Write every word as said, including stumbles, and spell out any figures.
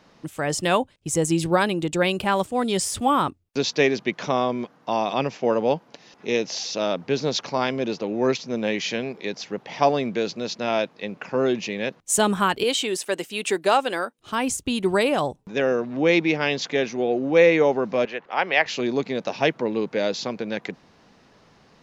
In Fresno, he says he's running to drain California's swamp. This state has become uh, unaffordable. Its uh, business climate is the worst in the nation. It's repelling business, not encouraging it. Some hot issues for the future governor, high-speed rail. They're way behind schedule, way over budget. I'm actually looking at the Hyperloop as something that could